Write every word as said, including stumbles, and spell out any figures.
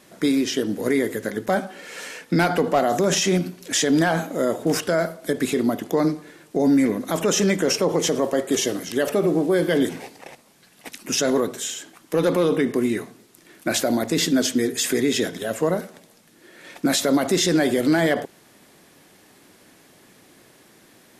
ποίηση, εμπορία κτλ., να το παραδώσει σε μια χούφτα επιχειρηματικών ομίλων. Αυτός είναι και ο στόχος της Ευρωπαϊκής Ένωσης. Γι' αυτό το ΚΚΕ καλεί τους αγρότες, πρώτα πρώτα το Υπουργείο, να σταματήσει να σφυρίζει αδιάφορα, να σταματήσει να γερνάει από